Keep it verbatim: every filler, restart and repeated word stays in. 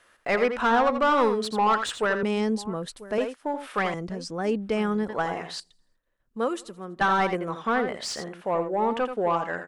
Every pile of bones marks where man's most faithful friend has laid down at last. Most of them died in the harness, and for want of water,